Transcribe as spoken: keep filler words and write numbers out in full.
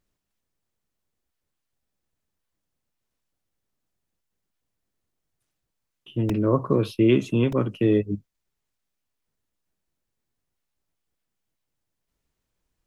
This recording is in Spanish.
Qué loco, sí, sí, porque